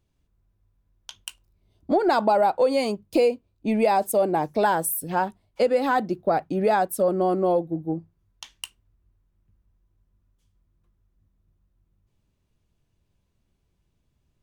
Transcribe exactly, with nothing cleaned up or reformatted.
Muna gbara onye nke iri atọ na klaasị ha ebe ha dịkwa iri atọ n'ọnụọgụgụ.